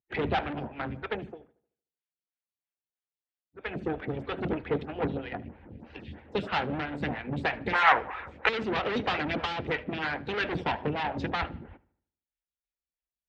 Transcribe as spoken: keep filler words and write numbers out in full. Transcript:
เพจมันออกมาก็เป็นฟูลก็เป็นฟูลเพจก็คือเป็นเพจทั้งหมดเลยอ่ะจะขายประมาณแสนแสนเก้าก็รู้สึกว่าเอ้ยตอนนั้นปลาเพจมาก็เลยไปขอเขาลองใช่ปะ